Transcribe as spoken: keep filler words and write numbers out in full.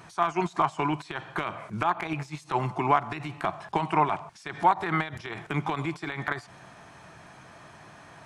S-a ajuns la soluția că dacă există un culoar dedicat, controlat, se poate merge în condițiile în care